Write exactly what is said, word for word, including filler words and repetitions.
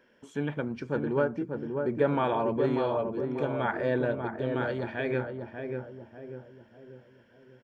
اللي احنا بنشوفها دلوقتي بتجمع العربية، بتجمع آلة، بتجمع أي حاجة.